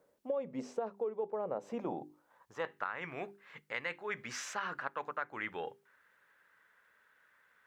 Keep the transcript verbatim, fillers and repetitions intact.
মই বিশ্বাস কৰিব পৰা নাছিলোঁ যে তাই মোক এনেকৈ বিশ্বাসঘাতকতা কৰিব।